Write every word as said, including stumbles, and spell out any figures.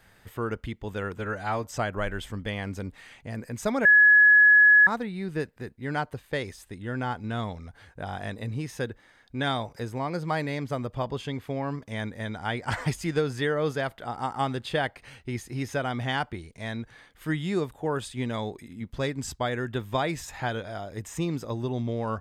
refer to people that are that are outside writers from bands, and and and someone bother you that that you're not the face, that you're not known, uh, and and he said, no, as long as my name's on the publishing form and and I, I see those zeros after uh, on the check, he he said I'm happy. And for you, of course, you know, you played in Spider. Device had uh, it seems a little more